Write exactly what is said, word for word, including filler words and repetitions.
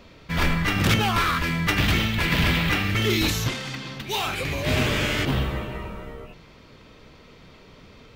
Peace. One. Come on.